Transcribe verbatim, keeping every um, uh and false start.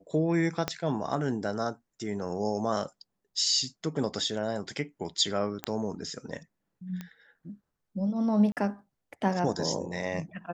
こういう価値観もあるんだなっていうのを、まあ、知っとくのと知らないのと結構違うと思うんですよね。うん、物の見方がそうですこう、ね、ね。多